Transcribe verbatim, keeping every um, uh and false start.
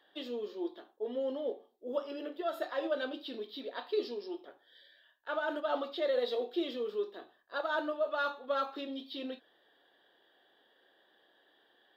ijujuta umuntu uwo ibintu byose abibonamo ikintu kibi akijujuta abantu bamukerereje ukijujuta abantu bakwimye ikintu